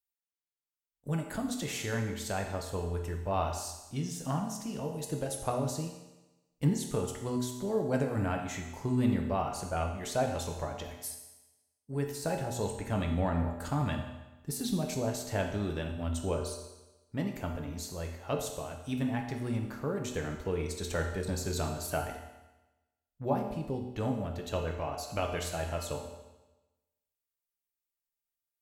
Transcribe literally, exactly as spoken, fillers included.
When it comes to sharing your side hustle with your boss, is honesty always the best policy? In this post, we'll explore whether or not you should clue in your boss about your side hustle projects. With side hustles becoming more and more common, this is much less taboo than it once was. Many companies, like HubSpot, even actively encourage their employees to start businesses on the side. Why people don't want to tell their boss about their side hustle.